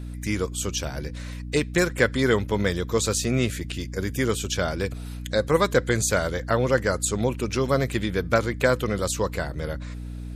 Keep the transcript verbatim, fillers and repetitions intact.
ritiro sociale. E per capire un po' meglio cosa significhi ritiro sociale, eh, provate a pensare a un ragazzo molto giovane che vive barricato nella sua camera.